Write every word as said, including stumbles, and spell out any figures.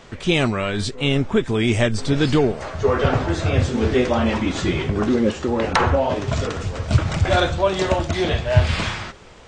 Cameras and quickly heads to the door. George, I'm Chris Hansen with Dateline N B C, and we're doing a story on quality of service. I got a twenty-year-old unit, man.